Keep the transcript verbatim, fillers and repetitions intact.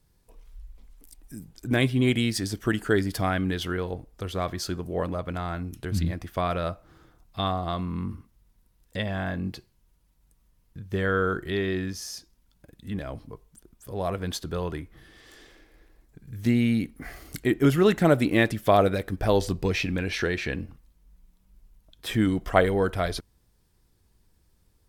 nineteen eighties is a pretty crazy time in Israel. There's obviously the war in Lebanon. There's mm-hmm. the Intifada. Um, and there is, you know, a lot of instability. The it, it was really kind of the Intifada that compels the Bush administration to prioritize